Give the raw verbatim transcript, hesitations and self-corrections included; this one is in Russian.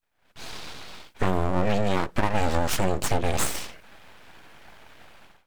меня прорезался интерес.